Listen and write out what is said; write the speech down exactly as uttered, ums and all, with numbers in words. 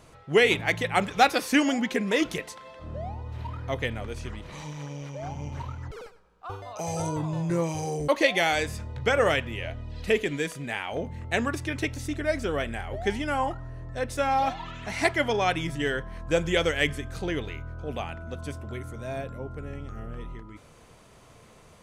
Wait, I can't. I'm, that's assuming we can make it. Okay, no, this should be. Oh no. Okay, guys, better idea. Taking this now, and we're just gonna take the secret exit right now, because you know it's uh, a heck of a lot easier than the other exit. Clearly. Hold on. Let's just wait for that opening. All right, here we go.